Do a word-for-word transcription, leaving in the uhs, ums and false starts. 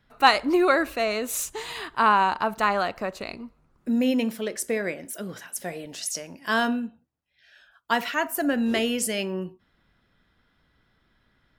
but newer phase uh, of dialect coaching? Meaningful experience. Oh, that's very interesting. Um, I've had some amazing